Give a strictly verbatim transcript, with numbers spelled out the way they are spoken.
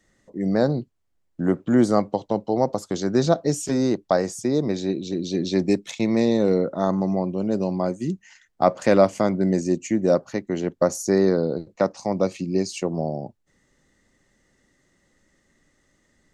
humaine le plus important pour moi parce que j'ai déjà essayé, pas essayé, mais j'ai j'ai- j'ai- j'ai déprimé euh, à un moment donné dans ma vie, après la fin de mes études et après que j'ai passé euh, quatre ans d'affilée sur mon,